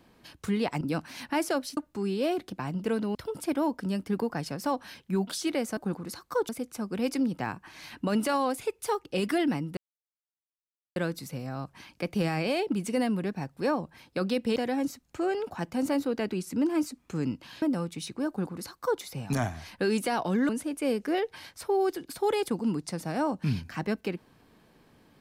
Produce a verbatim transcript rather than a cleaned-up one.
분리 안녕 할 수 없이 부위에 이렇게 만들어 놓은 통째로 그냥 들고 가셔서 욕실에서 골고루 섞어서 세척을 해줍니다. 먼저 세척액을 만들 들어주세요. 그러니까 대야에 미지근한 물을 받고요. 여기에 베이다를 한 스푼, 과탄산소다도 있으면 한 스푼 넣어주시고요. 골고루 섞어주세요. 네. 의자 얼룩 세제액을 소, 솔에 조금 묻혀서요. 음. 가볍게